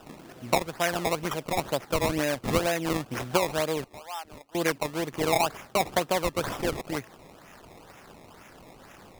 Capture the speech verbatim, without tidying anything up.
Bardzo fajna malownicza trasa w Koronie, Zieleni, Zdorza, góry, pagórki, relaks asfaltowy też świetny.